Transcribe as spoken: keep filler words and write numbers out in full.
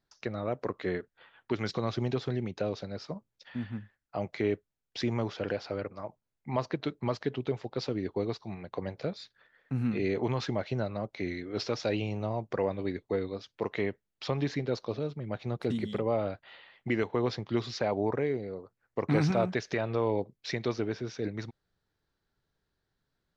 que nada porque pues mis conocimientos son limitados en eso, Ujú. aunque sí me gustaría saber, ¿no? Más que tú, más que tú te enfocas a videojuegos como me comentas, Ujú. eh, uno se imagina, ¿no? Que estás ahí, ¿no? Probando videojuegos, porque son distintas cosas. Me imagino que el que Sí. prueba videojuegos incluso se aburre, o- porque está Ujú. testeando cientos de veces el mismo.